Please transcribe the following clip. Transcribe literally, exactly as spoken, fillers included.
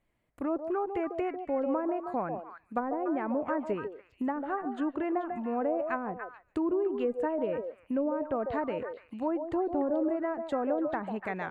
ᱯᱨᱚᱛᱱᱚᱛᱮᱛᱮᱫ ᱯᱚᱨᱢᱟᱱᱮ ᱠᱷᱚᱱ ᱵᱟᱲᱟᱭ ᱧᱟᱢᱚᱜᱼᱟ ᱡᱮ ᱱᱟᱦᱟᱜ ᱡᱩᱜᱽ ᱨᱮᱱᱟᱜ ᱢᱚᱬᱮ ᱟᱨ ᱛᱩᱨᱩᱭ ᱜᱮᱥᱟᱭ ᱨᱮ ᱱᱚᱣᱟ ᱴᱚᱴᱷᱟ ᱨᱮ ᱵᱳᱭᱫᱽᱫᱷᱚ ᱫᱷᱚᱨᱚᱢ ᱨᱮᱱᱟᱜ ᱪᱚᱞᱚᱱ ᱛᱟᱦᱮᱸ ᱠᱟᱱᱟ ᱾